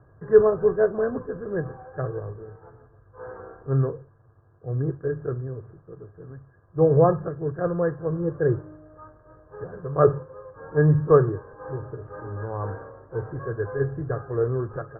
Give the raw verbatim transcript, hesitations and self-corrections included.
Ceva încurcat mai multe femei ca altul. În o mie peste o mie o sută de femei. Don Juan s-a culcat numai cu o mie trei. Și a rămas în istorie. Nu, nu am o sută de fete, de acolo nu cea